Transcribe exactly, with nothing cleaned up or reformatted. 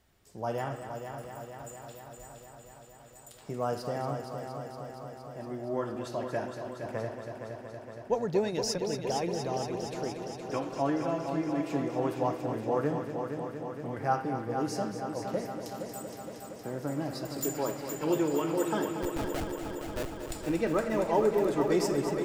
Lie down. He lies down, and we reward him just like that. Okay? What we're doing is simply guiding the dog with a treat. Don't call your dog to you. Make sure you always walk and reward him. When we're happy, we release him. Okay? Very, very nice. That's a good boy. And we'll do it one more time. And again, right now, all we're doing is we're basically